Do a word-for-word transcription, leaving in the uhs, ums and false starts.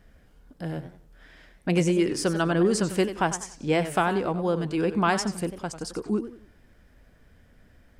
Øh, man kan sige, som når man er ude som feltpræst, ja, farlige områder, men det er jo ikke mig som feltpræst, der skal ud